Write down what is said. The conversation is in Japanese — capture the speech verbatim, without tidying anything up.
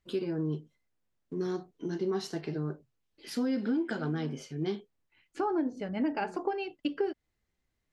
きるように な, なりましたけど、そういう文化がないですよね。そうなんですよね。なんかそこに行く